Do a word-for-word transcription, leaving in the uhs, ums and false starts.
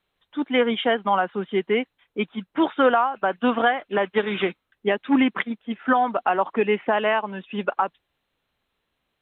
toutes les richesses dans la société et qui, pour cela, bah, devrait la diriger. Il y a tous les prix qui flambent alors que les salaires ne suivent absolument